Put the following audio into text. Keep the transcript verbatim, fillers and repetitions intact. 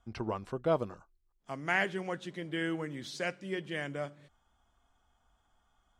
to run for governor. Imagine what you can do when you set the agenda.